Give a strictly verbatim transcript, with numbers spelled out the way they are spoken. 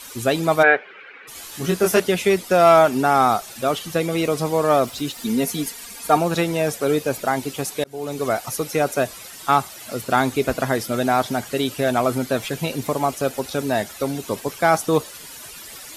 zajímavé. Můžete se těšit na další zajímavý rozhovor příští měsíc. Samozřejmě sledujte stránky České bowlingové asociace a stránky Petr Hajs novinář, na kterých naleznete všechny informace potřebné k tomuto podcastu.